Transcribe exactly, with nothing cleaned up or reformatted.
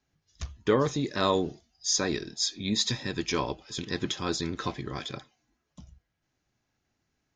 Dorothy L. Sayers used to have a job as an advertising copywriter.